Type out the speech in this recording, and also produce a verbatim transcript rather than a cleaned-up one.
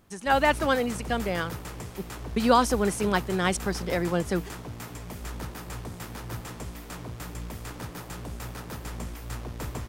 No, that's the one that needs to come down. But you also want to seem like the nice person to everyone. So